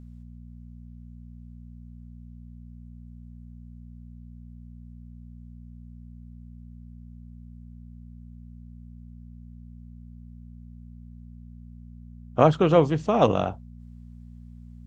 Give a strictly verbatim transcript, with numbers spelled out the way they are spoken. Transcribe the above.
Eu acho que eu já ouvi falar.